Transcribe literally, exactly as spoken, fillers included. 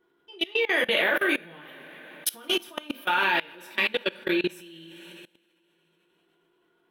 Happy New Year to everyone. twenty twenty-five was kind of a crazy